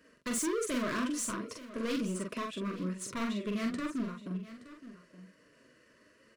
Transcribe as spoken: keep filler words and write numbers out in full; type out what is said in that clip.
As soon as they were out of sight, the ladies of Captain Wentworth's party began talking about them.